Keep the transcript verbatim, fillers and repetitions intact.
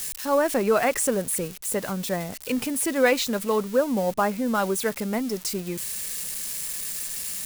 However, Your Excellency, said Andrea, in consideration of Lord Wilmore by whom I was recommended to you,